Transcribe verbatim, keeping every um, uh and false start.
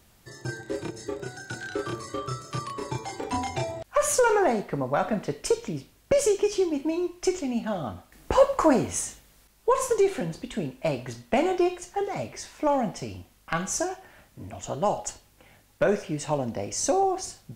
Assalamu alaikum and welcome to Titley's Busy Kitchen with me, Titley Nihan. Pop quiz! What's the difference between eggs Benedict and eggs Florentine? Answer, not a lot. Both use hollandaise sauce,